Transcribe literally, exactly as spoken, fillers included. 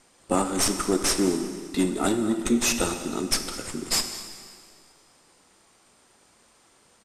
Wahre Situation, die in allen Mitgliedstaaten anzutreffen ist.